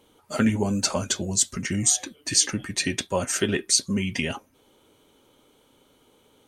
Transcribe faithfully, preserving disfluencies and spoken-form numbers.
Only one title was produced, distributed by Philips Media.